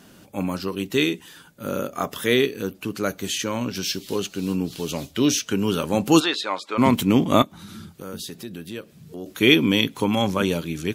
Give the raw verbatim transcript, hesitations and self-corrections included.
en majorité. Euh, après, euh, toute la question, je suppose que nous nous posons tous, que nous avons posé séance tenante, nous, hein, euh, c'était de dire, ok, mais comment on va y arriver?